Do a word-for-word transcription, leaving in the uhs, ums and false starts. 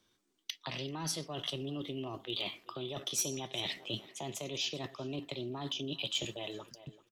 Rimase qualche minuto immobile, con gli occhi semiaperti, senza riuscire a connettere immagini e cervello.